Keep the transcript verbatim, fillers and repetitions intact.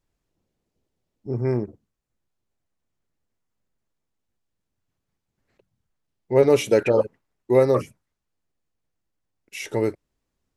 Mhm. Ouais, non, je suis d'accord. Ouais, non, je, je suis complètement